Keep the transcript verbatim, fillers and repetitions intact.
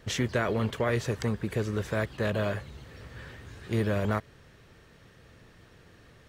Shoot that one twice, I think, because of the fact that uh, it uh, knocked